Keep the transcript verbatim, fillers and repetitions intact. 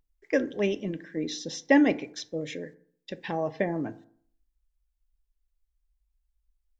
significantly increase systemic exposure to palifermin.